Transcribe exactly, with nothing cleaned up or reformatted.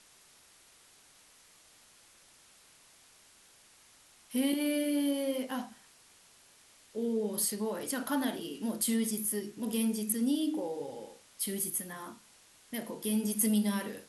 へえ、あ、おー、すごい。じゃあかなりもう忠実、もう現実にこう、忠実な、ね、こう、現実味のある